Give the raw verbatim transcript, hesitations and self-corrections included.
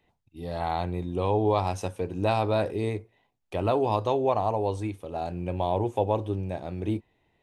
يعني اللي هو هسافر لها بقى ايه، كلو هدور على وظيفة، لان معروفة برضو ان امريكا